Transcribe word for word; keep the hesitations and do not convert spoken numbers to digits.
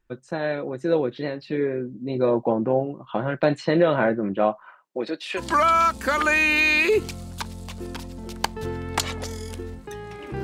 我在我记得我之前去那个广东，好像是办签证还是怎么着，我就去。Broccoli